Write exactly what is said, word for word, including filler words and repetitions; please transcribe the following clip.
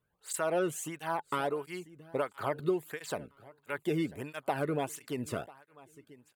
सरल सीधा आरोही र घट्दो फेसन र केही भिन्नताहरूमा सिकिन्छ।